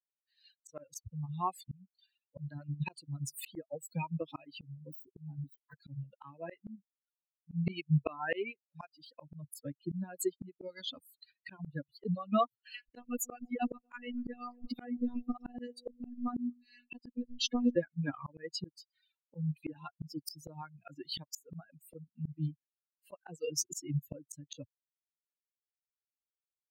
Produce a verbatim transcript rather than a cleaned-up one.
Das war das Bremerhaven. Und dann hatte man so vier Aufgabenbereiche und man musste unheimlich ackern und arbeiten. Nebenbei hatte ich auch noch zwei Kinder, als ich in die Bürgerschaft kam. Die habe ich immer noch. Damals waren die aber ein Jahr und drei Jahre alt und mein Mann hatte mit den Stallwerken gearbeitet. Und wir hatten sozusagen, also ich habe es immer empfunden wie, also es ist eben Vollzeitjob.